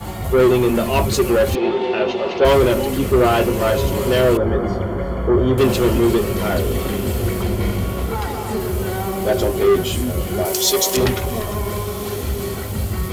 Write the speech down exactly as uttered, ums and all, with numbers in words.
Braiding in the opposite direction are strong enough to keep the rise of viruses with narrow limits, or even to remove it entirely. That's on page five sixty.